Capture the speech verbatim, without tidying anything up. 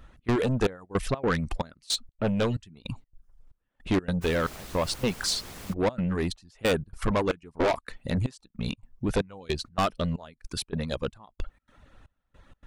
Here and there were flowering plants, unknown to me. Here and there I saw snakes. One raised his head from a ledge of rock and hissed at me, with a noise not unlike the spinning of a top.